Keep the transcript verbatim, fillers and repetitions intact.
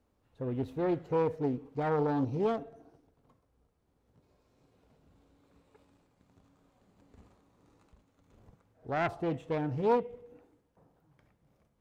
So we just very carefully go along here. Last edge down here.